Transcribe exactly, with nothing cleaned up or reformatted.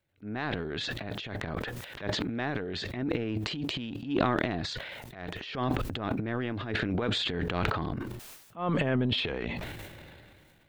matters at checkout. That's matters, M A T T E R S, at shop dot merriam dash webster dot com. I'm Ammon Shea.